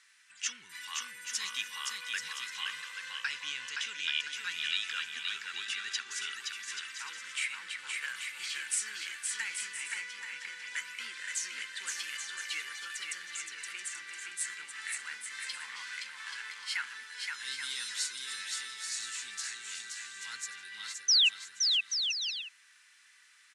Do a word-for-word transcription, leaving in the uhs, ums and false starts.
中文化、在地化、本土化 ，I B M 在这里扮演了一个不可或缺的角色，把我们全球的一些资源带进来，带进来跟本地的资源做结合，我觉得说这真的是非常非常值得我们台湾自己骄傲的项目。项目 I B M 是一种资讯资讯发展的历史。